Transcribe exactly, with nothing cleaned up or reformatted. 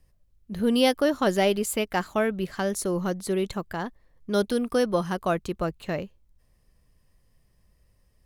ধুনীয়াকৈ সজাই দিছে কাষৰ বিশাল চৌহদজুৰি থকা নতুনকৈ বহা কৰ্তৃপক্ষই